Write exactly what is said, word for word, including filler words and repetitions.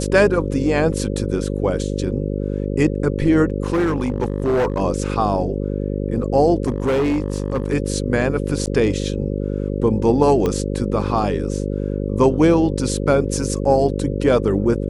Instead of the answer to this question, it appeared clearly before us how, in all the grades of its manifestation, from the lowest to the highest, the will dispenses altogether with